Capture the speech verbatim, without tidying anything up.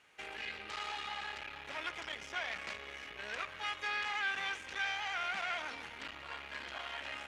Come on, look at me, say, look what the Lord has done.